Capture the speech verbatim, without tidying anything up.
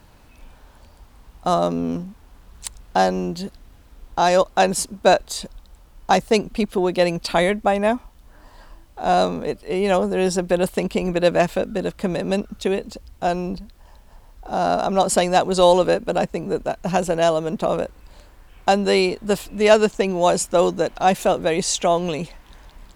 Um, and I, and, but I think people were getting tired by now. Um, it, you know, there is a bit of thinking, a bit of effort, a bit of commitment to it. And uh, I'm not saying that was all of it, but I think that that has an element of it. And the, the, the other thing was, though, that I felt very strongly